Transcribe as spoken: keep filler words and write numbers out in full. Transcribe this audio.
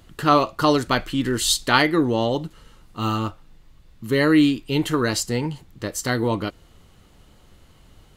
co colors by Peter Steigerwald. Uh, very interesting that Steigerwald got